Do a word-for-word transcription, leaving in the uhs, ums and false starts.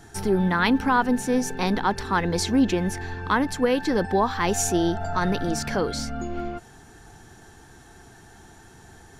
through nine provinces and autonomous regions on its way to the Bohai Sea on the east coast.